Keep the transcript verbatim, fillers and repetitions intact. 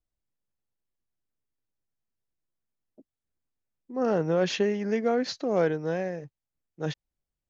Mano, eu achei legal a história, né?